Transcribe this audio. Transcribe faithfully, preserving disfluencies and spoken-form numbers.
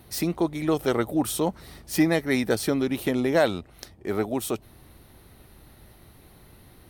cinco kilos de recursos sin acreditación de origen legal, eh, recursos